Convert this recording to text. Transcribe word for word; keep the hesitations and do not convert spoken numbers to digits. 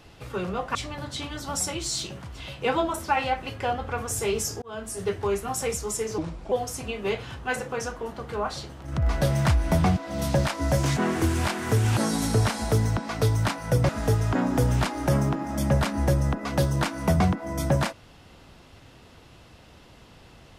Foi o meu caso. vinte minutinhos você estica. Eu vou mostrar aí aplicando pra vocês o antes e depois. Não sei se vocês vão conseguir ver, mas depois eu conto o que eu achei.